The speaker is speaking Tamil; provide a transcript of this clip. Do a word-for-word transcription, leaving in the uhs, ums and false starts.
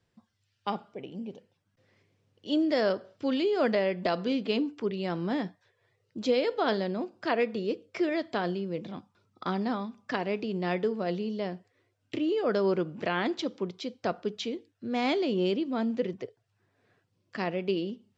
அப்படிங்குது. இந்த புலியோட டபுள் கேம் புரியாமல் ஜெயபாலனும் கரடியை கீழே தள்ளி விடுறான். ஆனால் கரடி நடு வழியில் ட்ரீயோட ஒரு பிரான்ச்சை பிடிச்சி தப்பிச்சு மேலே ஏறி வந்துடுது. கரடி